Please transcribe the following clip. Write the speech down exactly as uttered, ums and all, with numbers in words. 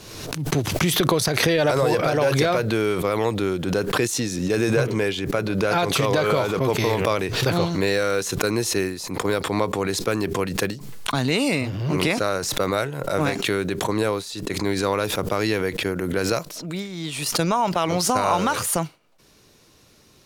pour plus te consacrer à la ah non, à l'orga. Il n'y a pas de, vraiment de, de date précise. Il y a des dates, mais j'ai pas de date ah, encore euh, à proprement okay. parler. D'accord. Mais euh, cette année, c'est, c'est une première pour moi pour l'Espagne et pour l'Italie. Allez, donc ok. Ça, c'est pas mal. Avec ouais. euh, des premières aussi, Techno is Our Life à Paris avec euh, le Glazart. Oui, justement, parlons-en ça, en mars.